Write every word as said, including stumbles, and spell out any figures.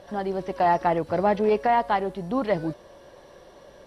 દિવસે કયા કાર્યો કરવા જોઈએ, કયા કાર્યોથી દૂર રહેવું